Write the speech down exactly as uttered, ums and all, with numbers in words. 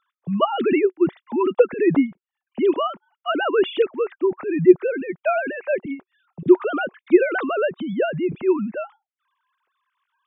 मागणी उत्स्फूर्त खरेदी किंवा अनावश्यक वस्तू खरेदी करणे टाळण्यासाठी दुकानात किराणा मालाची यादी घेऊन जा.